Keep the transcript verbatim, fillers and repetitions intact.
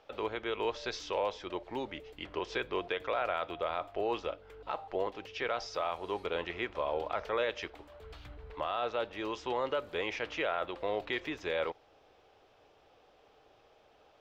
revelou ser sócio do clube e torcedor declarado da Raposa, a ponto de tirar sarro do grande rival Atlético. Mas Adilson anda bem chateado com o que fizeram